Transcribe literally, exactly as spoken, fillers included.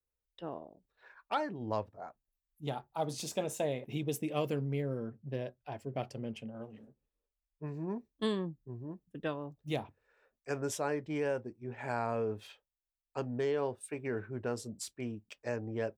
doll. I love that. Yeah, I was just gonna say he was the other mirror that I forgot to mention earlier. Mm-hmm. Mm, Mm-hmm. the doll. Yeah. And this idea that you have a male figure who doesn't speak and yet